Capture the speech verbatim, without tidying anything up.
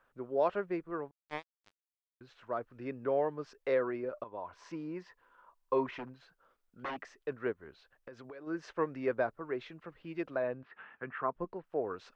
The water vapor of is derived from the enormous area of our seas, oceans, lakes, and rivers, as well as from the evaporation from heated lands and tropical forests